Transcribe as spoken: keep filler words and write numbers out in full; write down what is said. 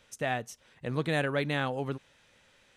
stats, and looking at it right now over the